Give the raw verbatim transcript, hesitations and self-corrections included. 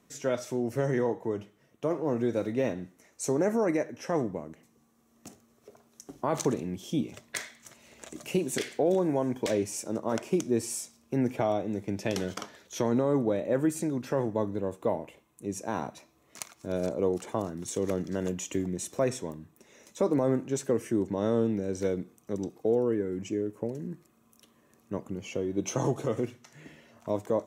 stressful, very awkward. Don't want to do that again. So whenever I get a travel bug, I put it in here. It keeps it all in one place, and I keep this in the car, in the container, so I know where every single travel bug that I've got is at, uh, at all times, so I don't manage to misplace one. So at the moment, just got a few of my own. There's a little Oreo Geocoin. Not going to show you the troll code. I've got